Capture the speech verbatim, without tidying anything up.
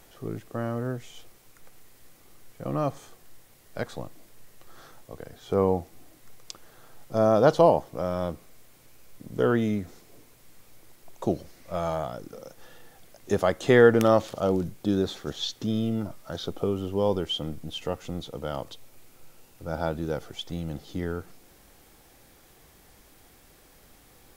Switch parameters. Show enough. Excellent. Okay, so uh, that's all. Uh, very cool. Uh, if I cared enough, I would do this for Steam, I suppose, as well. There's some instructions about about how to do that for Steam in here.